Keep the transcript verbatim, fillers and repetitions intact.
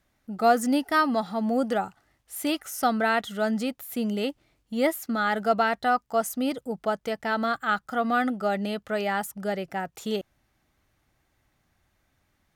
गजनीका महमुद र सिख सम्राट रञ्जित सिंहले यस मार्गबाट कश्मीर उपत्यकामा आक्रमण गर्ने प्रयास गरेका थिए।